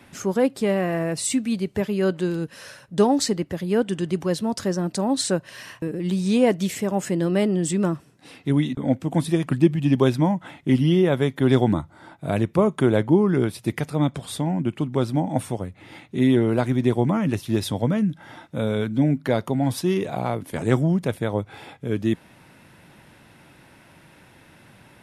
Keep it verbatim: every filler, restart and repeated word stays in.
Une forêt qui a subi des périodes denses et des périodes de déboisement très intenses euh, liées à différents phénomènes humains. Et oui, on peut considérer que le début du déboisement est lié avec les Romains. À l'époque, la Gaule, c'était quatre-vingts pour cent de taux de boisement en forêt. Et euh, l'arrivée des Romains et de la civilisation romaine, euh, donc, a commencé à faire les routes, à faire euh, des